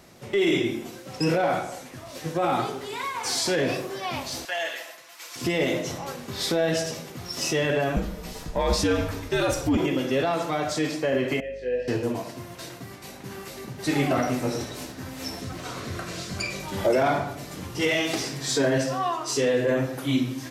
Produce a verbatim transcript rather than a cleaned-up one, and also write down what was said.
I raz, dwa, trzy, cztery, pięć, sześć, siedem, osiem. Teraz płynnie będzie. Raz, dwa, trzy, cztery, pięć, sześć, siedem, osiem. Czyli taki sposób. Dobra? pięć, sześć, siedem i